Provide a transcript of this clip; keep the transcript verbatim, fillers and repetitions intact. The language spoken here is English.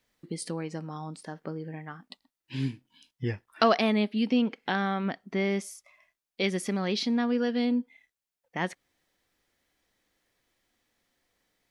stories of my own stuff, believe it or not. Yeah. Oh, and if you think um this is a simulation that we live in, that's